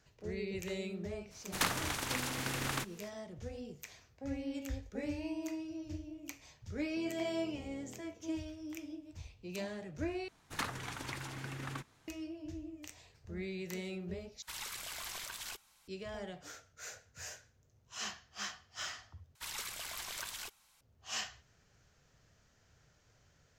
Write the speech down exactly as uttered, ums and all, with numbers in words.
Breathing makes you happy. You gotta breathe, breathe, breathe. Breathing is the key. You gotta breathe. Breathing makes you gotta